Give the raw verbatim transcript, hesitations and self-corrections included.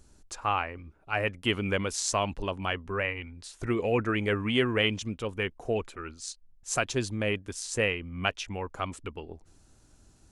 time I had given them a sample of my brains through ordering a rearrangement of their quarters, such as made the same much more comfortable.